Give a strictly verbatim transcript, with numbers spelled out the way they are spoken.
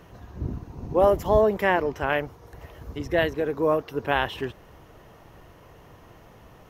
Well, it's hauling cattle time. These guys got to go out to the pastures.